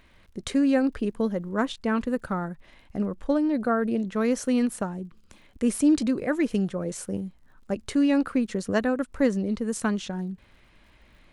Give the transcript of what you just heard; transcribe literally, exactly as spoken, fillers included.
The two young people had rushed down to the car and were pulling their guardian joyously inside. They seemed to do everything joyously, like two young creatures let out of prison into the sunshine.